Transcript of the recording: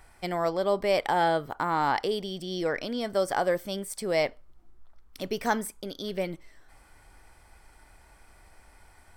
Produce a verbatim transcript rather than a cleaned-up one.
or a little bit of uh, A D D or any of those other things to it, it becomes an even